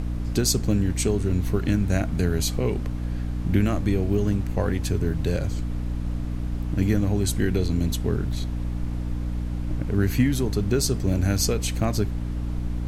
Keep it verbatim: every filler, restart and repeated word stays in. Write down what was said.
Discipline your children, for in that there is hope. Do not be a willing party to their death. Again, the Holy Spirit doesn't mince words. A refusal to discipline has such consequences